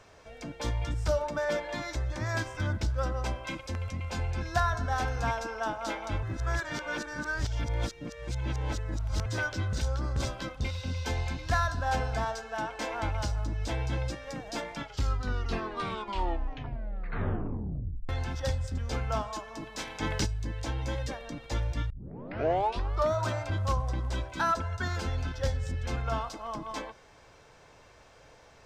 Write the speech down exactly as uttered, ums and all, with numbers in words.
So many years ago, la la la la, la la la la. Chains too long. Going home, I've been in chains too long.